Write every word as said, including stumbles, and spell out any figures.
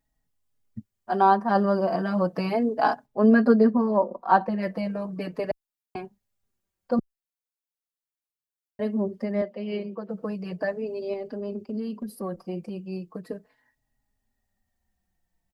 अनाथ हाल वगैरह होते हैं, आ- उनमें तो देखो आते रहते हैं लोग, देते रहते हैं। तो मेरे घूमते रहते हैं, इनको तो कोई देता भी नहीं है, तो मैं इनके लिए कुछ सोच रही थी कि कुछ